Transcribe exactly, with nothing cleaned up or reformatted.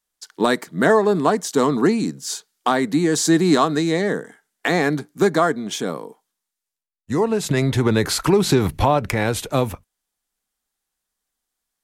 like Marilyn Lightstone Reads, Idea City on the Air, and The Garden Show. You're listening to an exclusive podcast of